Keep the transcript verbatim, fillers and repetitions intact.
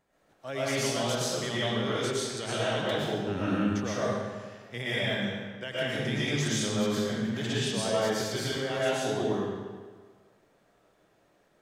ice and less to be on the roads because I had a rifle truck. And that can be dangerous in those conditions. So I specifically asked the Lord,